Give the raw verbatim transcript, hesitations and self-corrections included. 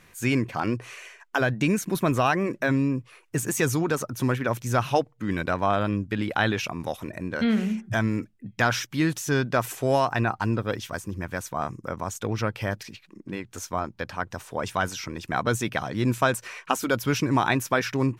sehen kann. Allerdings muss man sagen, ähm, es ist ja so, dass zum Beispiel auf dieser Hauptbühne, da war dann Billie Eilish am Wochenende, mhm. ähm, da spielte davor eine andere, ich weiß nicht mehr, wer es war, war es Doja Cat? Ich, nee, das war der Tag davor, ich weiß es schon nicht mehr, aber ist egal. Jedenfalls hast du dazwischen immer ein, zwei Stunden